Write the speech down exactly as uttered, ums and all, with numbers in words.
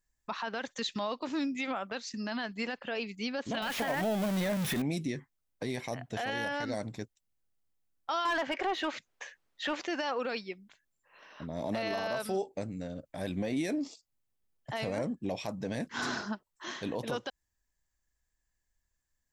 ما حضرتش مواقف من دي، ما اقدرش ان انا ادي لك رأيي في دي، بس لا، في مثلا عموما يعني في الميديا اي حد غير حاجة اه عن كده. آه، على فكرة شفت شفت ده قريب. انا انا اللي آم، اعرفه ان علميا، ايوه. تمام، لو حد مات، لو القطط